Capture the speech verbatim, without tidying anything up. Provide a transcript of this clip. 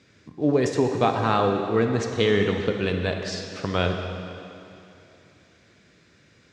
always talk about how we're in this period on Football Index from a